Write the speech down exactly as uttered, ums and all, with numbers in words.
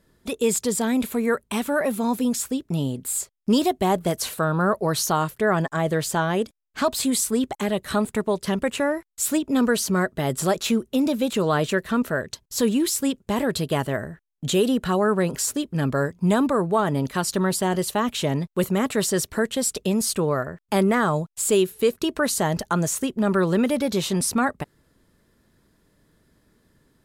is designed for your ever-evolving sleep needs. Need a bed that's firmer or softer on either side? Helps you sleep at a comfortable temperature? Sleep Number Smart Beds let you individualize your comfort, so you sleep better together. J D Power ranks Sleep Number number one in customer satisfaction with mattresses purchased in-store. And now, save fifty percent on the Sleep Number Limited Edition Smart Bed.